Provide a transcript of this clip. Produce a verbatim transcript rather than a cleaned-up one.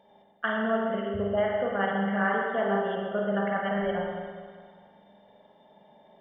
Ha inoltre ricoperto vari incarichi alla Vesto della Camera dei Rappresentanti.